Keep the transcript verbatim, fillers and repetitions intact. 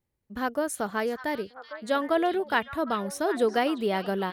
ଭାଗ ସହାୟତାରେ ଜଙ୍ଗଲରୁ କାଠ ବାଉଁଶ ଯୋଗାଇ ଦିଆଗଲା ।